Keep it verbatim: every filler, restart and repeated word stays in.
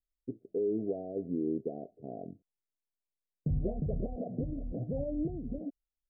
It's A Y U dot com. Once upon a beat, join me.